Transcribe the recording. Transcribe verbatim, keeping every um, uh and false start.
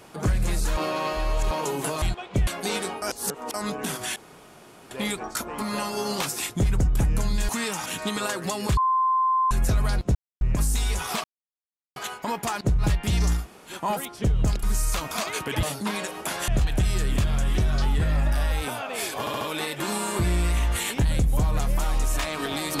Break is over. Need a um, need a couple number ones. Need a pack on that grill. Need me like one with. Tell her right I'll see ya. I'm a partner like Bieber. I'm f***ing some but they need a me deal. Yeah, yeah, yeah. Hey, oh, they do it. I ain't fall off. I just ain't release.